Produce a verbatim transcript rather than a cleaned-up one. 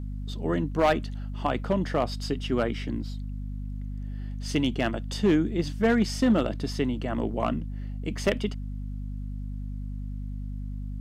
or in bright, high contrast situations. Cine Gamma two is very similar to Cine Gamma one, except it